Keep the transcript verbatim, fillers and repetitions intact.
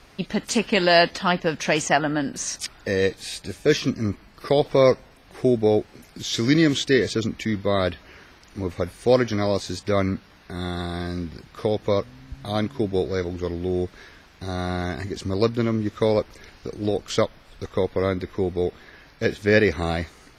particular type of trace elements? It's deficient in copper, cobalt, selenium status isn't too bad. We've had forage analysis done and copper and cobalt levels are low. Uh, I think it's molybdenum you call it, that locks up the copper and the cobalt. It's very high.